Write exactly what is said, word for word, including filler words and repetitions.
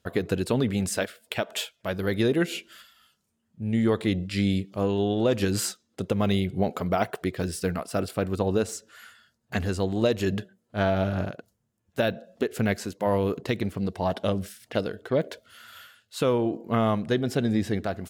market that it's only being safe kept by the regulators. New York A G alleges that the money won't come back because they're not satisfied with all this, and has alleged uh, that Bitfinex has borrowed, taken from the pot of Tether, correct? So um, they've been sending these things back and